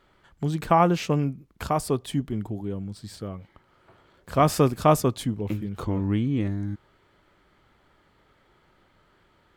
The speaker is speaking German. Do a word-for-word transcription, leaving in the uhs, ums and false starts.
musikalisch schon ein krasser Typ in Korea, muss ich sagen. Krasser, krasser Typ auf jeden in Fall. Korea.